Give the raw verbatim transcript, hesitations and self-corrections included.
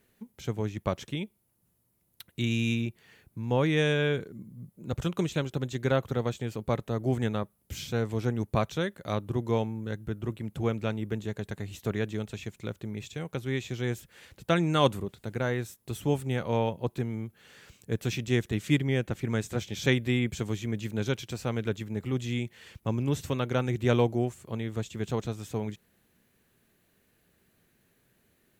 przewozi paczki i moje... Na początku myślałem, że to będzie gra, która właśnie jest oparta głównie na przewożeniu paczek, a drugą, jakby drugim tłem dla niej będzie jakaś taka historia dziejąca się w tle w tym mieście. Okazuje się, że jest totalnie na odwrót. Ta gra jest dosłownie o, o tym, co się dzieje w tej firmie. Ta firma jest strasznie shady, przewozimy dziwne rzeczy czasami dla dziwnych ludzi. Ma mnóstwo nagranych dialogów. Oni właściwie cały czas ze sobą